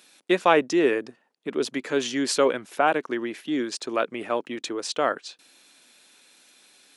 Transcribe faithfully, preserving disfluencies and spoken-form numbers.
If I did, it was because you so emphatically refused to let me help you to a start.